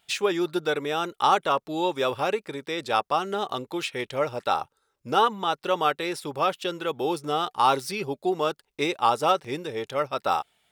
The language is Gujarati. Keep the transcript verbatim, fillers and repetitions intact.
વિશ્વયુદ્ધ દરમિયાન આ ટાપુઓ વ્યવહારિક રીતે જાપાનના અંકુશ હેઠળ હતા, નામમાત્ર માટે સુભાષચંદ્ર બોઝના આર્ઝી હુકુમત એ આઝાદ હિંદ હેઠળ હતા.